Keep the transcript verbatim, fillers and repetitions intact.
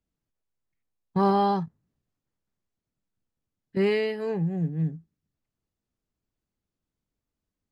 ああ、ええ、うんうんうん。